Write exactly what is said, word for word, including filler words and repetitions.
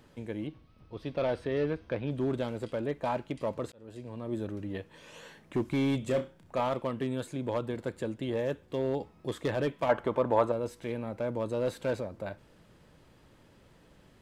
करी, उसी तरह से कहीं दूर जाने से पहले कार की प्रॉपर सर्विसिंग होना भी ज़रूरी है, क्योंकि जब कार कॉन्टीन्यूसली बहुत देर तक चलती है तो उसके हर एक पार्ट के ऊपर बहुत ज़्यादा स्ट्रेन आता है, बहुत ज़्यादा स्ट्रेस आता है।